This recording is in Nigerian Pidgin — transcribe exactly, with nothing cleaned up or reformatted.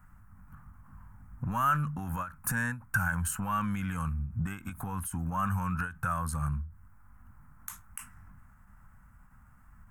one over ten times one million they equal to one hundred thousand.